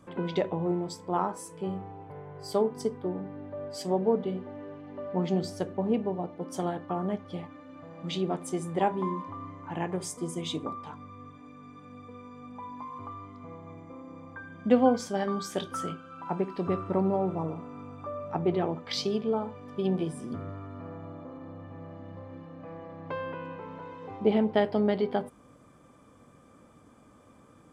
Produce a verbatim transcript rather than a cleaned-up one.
Už jde o hojnost lásky, soucitu, svobody, možnost se pohybovat po celé planetě, užívat si zdraví a radosti ze života. Dovol svému srdci, aby k tobě promlouvalo, aby dalo křídla tvým vizím. Během této meditace